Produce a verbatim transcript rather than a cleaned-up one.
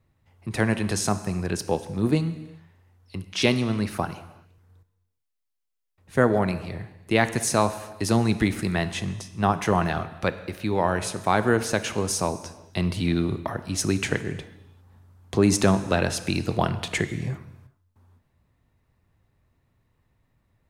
and turn it into something that is both moving and genuinely funny. Fair warning here, the act itself is only briefly mentioned, not drawn out, but if you are a survivor of sexual assault and you are easily triggered, please don't let us be the one to trigger you.